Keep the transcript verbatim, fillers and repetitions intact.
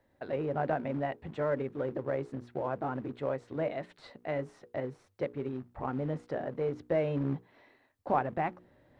And I don't mean that pejoratively, the reasons why Barnaby Joyce left as, as Deputy Prime Minister. There's been quite a back